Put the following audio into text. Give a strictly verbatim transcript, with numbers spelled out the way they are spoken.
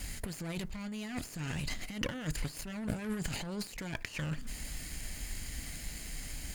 was laid upon the outside, and earth was thrown over the whole structure.